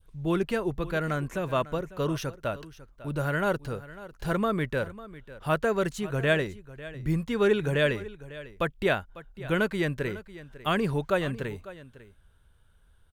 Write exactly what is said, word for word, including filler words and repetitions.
बोलक्या उपकरणांचा वापर करू शकतात, उदाहरणार्थ थर्मामीटर, हातावरची घड्याळे, भिंतीवरील घड्याळे, पट्ट्या, गणकयंत्रे आणि होकायंत्रे.